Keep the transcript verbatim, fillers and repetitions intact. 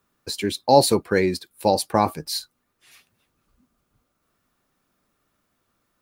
ancestors also praised false prophets.